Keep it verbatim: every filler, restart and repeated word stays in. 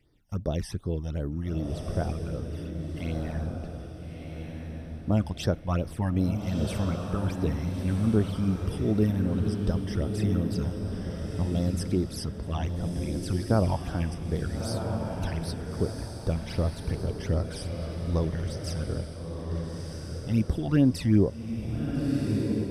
a bicycle that I really was proud of, and my Uncle Chuck bought it for me, and it was for my birthday. And I remember he pulled in in one of his dump trucks. He owns a, a landscape supply company, and so he's got all kinds of various types of equipment: dump trucks, pickup trucks, loaders, et cetera. And he pulled into